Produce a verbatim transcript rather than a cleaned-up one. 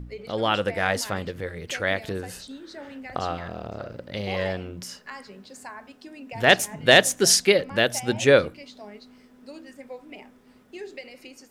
a lot of the guys find it very attractive, uh, and that's that's the skit, that's the joke.